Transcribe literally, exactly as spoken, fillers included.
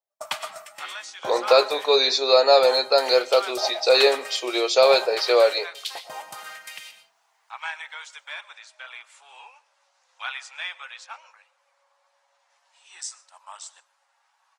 Kontatuko dizudana benetan gertatu zitzaien zure osaba eta izebari. A man who goes to bed with his belly full while his neighbor is hungry. He isn't a Muslim.